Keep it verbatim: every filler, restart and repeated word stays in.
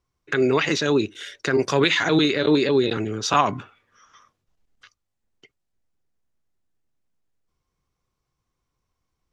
كان وحش قوي، كان قبيح قوي قوي قوي، يعني صعب.